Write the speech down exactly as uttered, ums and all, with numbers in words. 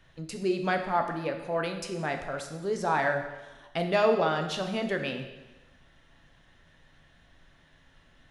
to leave my property according to my personal desire, and no one shall hinder me.